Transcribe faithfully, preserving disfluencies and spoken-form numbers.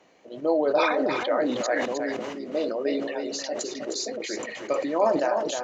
And you know where the Heinrich are, you know, you know, you may know, they know they attested to the symmetry. But beyond that,